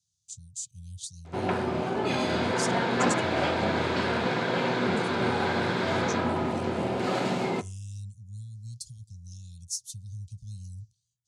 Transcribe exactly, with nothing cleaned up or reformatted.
church and actually and where we talk a lot. It's several hundred people a year.